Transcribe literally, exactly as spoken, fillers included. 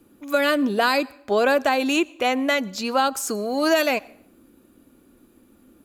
वेळान लायट परत आयली तेन्ना जिवाक सू जालें.